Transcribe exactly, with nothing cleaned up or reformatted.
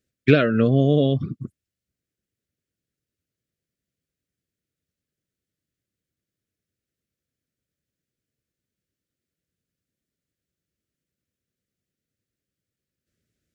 Claro, no.